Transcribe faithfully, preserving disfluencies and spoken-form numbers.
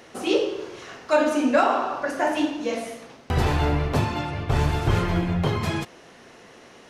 ¿Sí? Com si no, però està sí, yes.